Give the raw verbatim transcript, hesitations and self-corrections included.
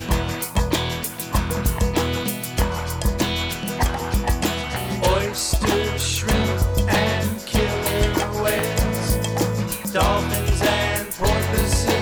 Oyster, shrimp, and killer whales, dolphins and porpoises